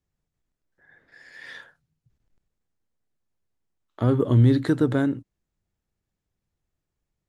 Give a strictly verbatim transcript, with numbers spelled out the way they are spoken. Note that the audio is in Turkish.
Abi Amerika'da ben